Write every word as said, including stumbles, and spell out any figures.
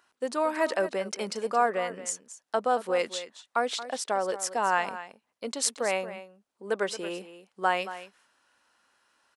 The door had opened into the gardens, above which arched a starlit sky, into spring, liberty, life.